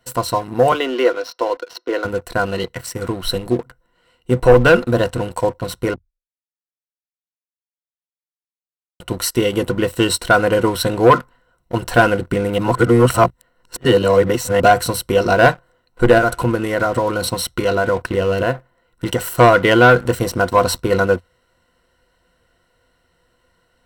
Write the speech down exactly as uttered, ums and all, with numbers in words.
Nästa sa Malin Levenstad, spelande tränare i F C Rosengård. I podden berättar hon kort om spel. Tog steget och blev fystränare i Rosengård, om tränarutbildning i Mockerdorfa, spelar i Back som spelare, hur det är att kombinera rollen som spelare och ledare, vilka fördelar det finns med att vara spelande.